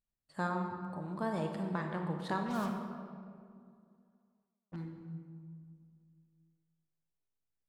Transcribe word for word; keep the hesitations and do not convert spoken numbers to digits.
Không, cũng có thể cân bằng trong cuộc sống không? Ừ.